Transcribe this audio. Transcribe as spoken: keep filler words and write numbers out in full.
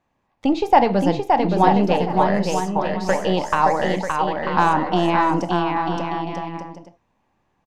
I think she said it was a she said it was one day one day course for eight hours, um, and and and.